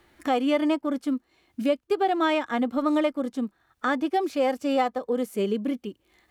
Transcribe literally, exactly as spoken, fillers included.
കരിയറിനെക്കുറിച്ചും വ്യക്തിപരമായ അനുഭവങ്ങളെക്കുറിച്ചും അധികം ഷെയർ ചെയ്യാത്ത ഒരു സെലിബ്രിറ്റി